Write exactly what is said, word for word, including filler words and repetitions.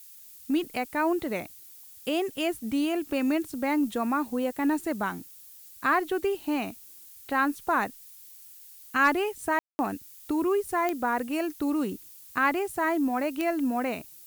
ᱢᱤᱫ ᱮᱠᱟᱣᱩᱱᱴ ᱨᱮ N S D L payments bank ᱡᱚᱢᱟ ᱦᱩᱭ ᱟᱠᱟᱱᱟ ᱥᱮ ᱵᱟᱝ, ᱟᱨ ᱡᱩᱫᱤ ᱦᱮᱸ, ᱴᱨᱟᱱᱥᱯᱷᱟᱨ ᱟᱨᱮ ᱥᱟᱭ ᱠᱷᱚᱱ ᱛᱩᱨᱩᱭ ᱥᱟᱭ ᱵᱟᱨᱜᱮᱞ ᱛᱩᱨᱩᱭ ᱟᱨᱮ ᱥᱟᱭ ᱢᱚᱲᱮᱜᱮᱞ ᱢᱚᱲᱮ